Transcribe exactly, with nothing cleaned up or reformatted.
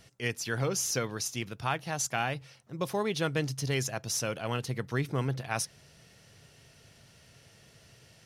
It's your host, Sober Steve, the podcast guy. And before we jump into today's episode, I want to take a brief moment to ask